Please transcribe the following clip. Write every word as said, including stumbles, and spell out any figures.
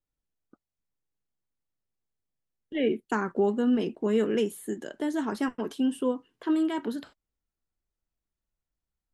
对，法国跟美国也有类似的，但是好像我听说他们应该不是同